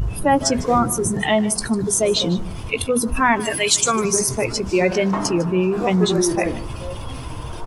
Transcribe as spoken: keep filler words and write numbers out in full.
Furtive glances and earnest conversation, it was apparent that they strongly suspected the identity of the Avenging Spoke.